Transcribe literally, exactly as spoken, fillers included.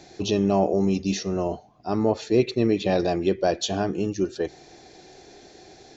اوج ناامیدیشونو، اما فکر نمی‌کردم یه بچه هم اینجور فکر